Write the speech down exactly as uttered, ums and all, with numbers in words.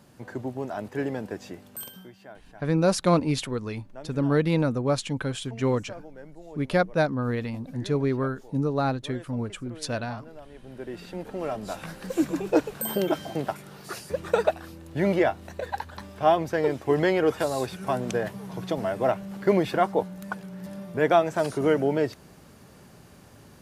Having thus gone eastwardly to the meridian of the western coast of Georgia, we kept that meridian until we were in the latitude from which we set out. 윤기야, 다음 생엔 돌멩이로 태어나고 싶어 하는데 걱정 말거라. 금은 싫었고 내가 항상 그걸 몸에